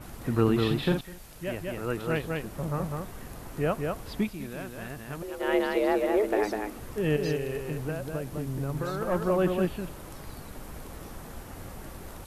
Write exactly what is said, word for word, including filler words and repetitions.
The relationship? Yeah, yeah, yeah, relationship. Right, right. Uh-huh, uh-huh. Yep, yep. Speaking of that, man, how many nice do you have in your back? Is, is that like the number of relationships?